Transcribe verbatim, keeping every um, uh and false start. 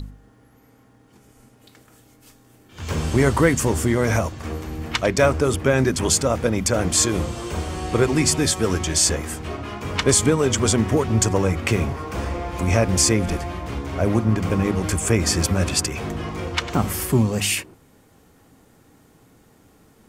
We are grateful for your help. I doubt those bandits will stop anytime soon, but at least this village is safe. This village was important to the late king. If we hadn't saved it, I wouldn't have been able to face His Majesty. How foolish.